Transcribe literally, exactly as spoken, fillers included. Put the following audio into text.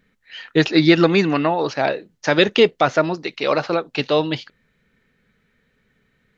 Es- y es lo mismo, ¿no? O sea, saber que pasamos de que ahora solo, que todo México